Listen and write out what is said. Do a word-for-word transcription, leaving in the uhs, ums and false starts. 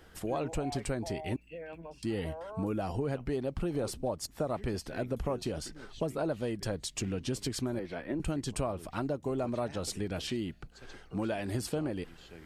Well, twenty twenty in yeah, Mula, who had been a previous sports therapist at the Proteas, was elevated to logistics manager in twenty twelve under Ghulam Raja's leadership. Mula and his family